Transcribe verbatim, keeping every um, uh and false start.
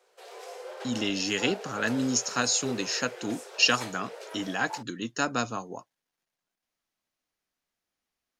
Il est géré par l'administration des châteaux, jardins et lacs de l'État bavarois.